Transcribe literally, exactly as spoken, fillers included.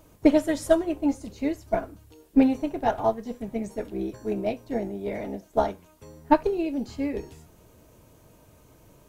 Because there's so many things to choose from. I mean, you think about all the different things that we, we make during the year, and it's like, how can you even choose?